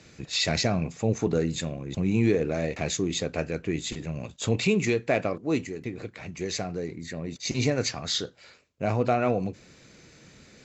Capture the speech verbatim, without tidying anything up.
想象丰富的一种从音乐来阐述一下大家对这种从听觉带到味觉这个感觉上的一种新鲜的尝试。然后当然我们